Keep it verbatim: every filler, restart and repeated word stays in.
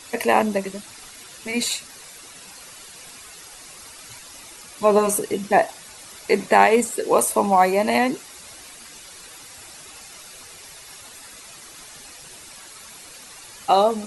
شكل عندك ده. ماشي. خلاص انت انت عايز وصفة معينة يعني؟ اه.